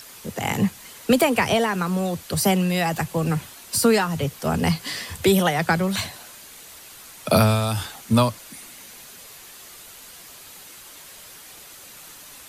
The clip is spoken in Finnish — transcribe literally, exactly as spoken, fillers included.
Mitenkä elämä muuttui sen myötä, kun sujahdit tuonne Pihlajakadulle? Öö, no,